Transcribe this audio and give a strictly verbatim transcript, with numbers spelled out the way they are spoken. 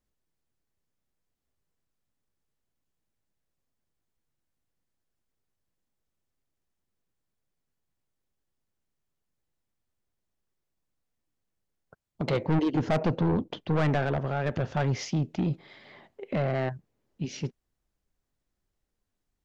Ok, quindi di fatto tu, tu- tu vuoi andare a lavorare per fare i siti, eh, i siti.